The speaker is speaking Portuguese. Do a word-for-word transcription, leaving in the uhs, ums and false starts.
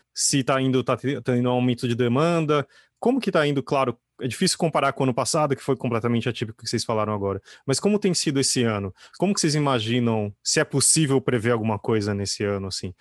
se está indo, tá tendo um aumento de demanda, como que está indo, claro, é difícil comparar com o ano passado, que foi completamente atípico que vocês falaram agora, mas como tem sido esse ano? Como que vocês imaginam, se é possível prever alguma coisa nesse ano, assim?